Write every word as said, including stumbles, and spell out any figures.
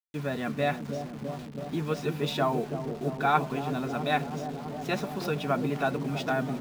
estiverem abertas e você fechar o, o carro com as janelas abertas, se essa função estiver habilitada como está